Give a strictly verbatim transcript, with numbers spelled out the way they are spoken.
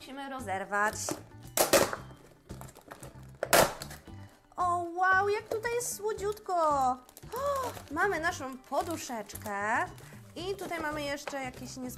Musimy rozerwać. O, wow, jak tutaj jest słodziutko. O, mamy naszą poduszeczkę. I tutaj mamy jeszcze jakieś